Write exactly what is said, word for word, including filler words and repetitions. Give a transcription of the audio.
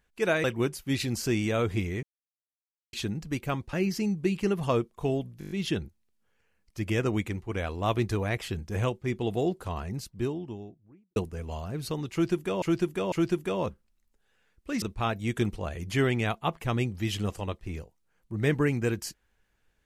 G'day, Edwards, Vision C E O here. To become an amazing beacon of hope called Vision. Together we can put our love into action to help people of all kinds build or rebuild their lives on the truth of God, truth of God, truth of God. Please the part you can play during our upcoming Vision-a-thon appeal, remembering that it's